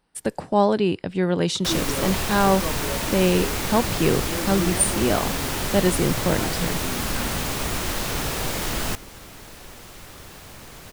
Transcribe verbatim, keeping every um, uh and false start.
It's the quality of your relationships and how they help you, how you feel, that is important here.